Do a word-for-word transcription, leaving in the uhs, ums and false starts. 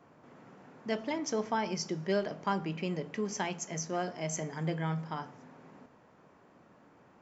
The plan so far is to build A park between the two sites as well as an underground path